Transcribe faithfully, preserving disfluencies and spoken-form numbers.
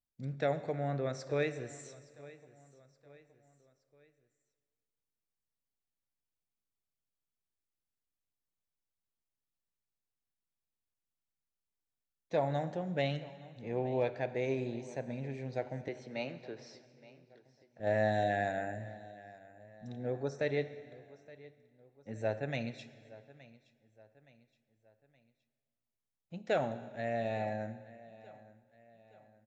Então, como andam as coisas? Então, não tão bem. Eu acabei sabendo de uns acontecimentos. é, Eu gostaria. Exatamente. Então, é,